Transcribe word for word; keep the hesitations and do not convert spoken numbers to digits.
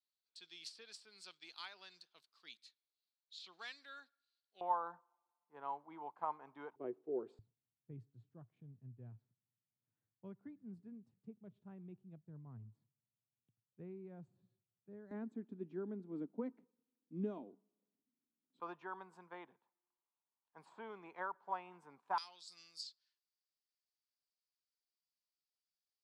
to the citizens of the island of Crete. Surrender, or, you know, we will come and do it by force. Face destruction and death. Well, the Cretans didn't take much time making up their minds. They, uh, their answer to the Germans was a quick no. So the Germans invaded. And soon the airplanes and thousands